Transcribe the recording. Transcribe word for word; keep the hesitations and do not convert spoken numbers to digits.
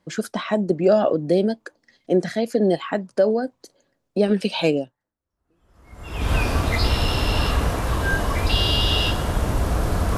وشفت حد بيقع قدامك، انت خايف ان الحد دوت يعمل فيك حاجة.